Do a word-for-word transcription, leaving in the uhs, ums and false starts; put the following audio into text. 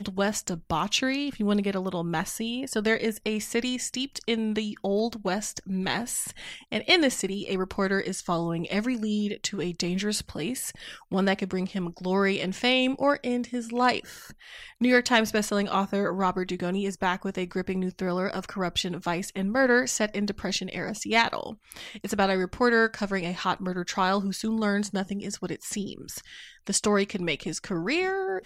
Old West debauchery, if you want to get a little messy. So there is a city steeped in the Old West mess, and in the city, a reporter is following every lead to a dangerous place, one that could bring him glory and fame or end his life. New York Times bestselling author Robert Dugoni is back with a gripping new thriller of corruption, vice, and murder set in Depression-era Seattle. It's about a reporter covering a hot murder trial who soon learns nothing is what it seems. The story could make his career,